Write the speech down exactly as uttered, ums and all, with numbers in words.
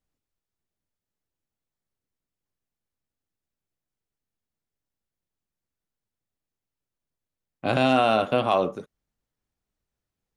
啊，很好的。